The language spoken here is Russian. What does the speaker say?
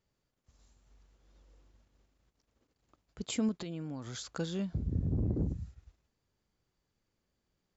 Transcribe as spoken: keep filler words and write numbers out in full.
почему ты не можешь скажи